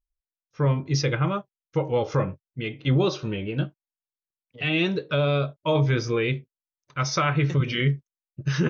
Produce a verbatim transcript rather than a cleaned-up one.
from Isegahama. For, well, from it was from Miyagino, yeah. and uh, obviously Asahi Fuji.